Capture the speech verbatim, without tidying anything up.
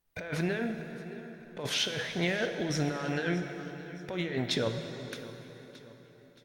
pewnym, powszechnie uznanym pojęciom.